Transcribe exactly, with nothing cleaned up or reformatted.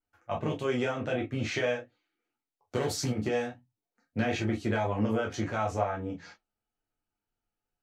A proto Jan tady píše, prosím tě, ne, že bych ti dával nové přikázání,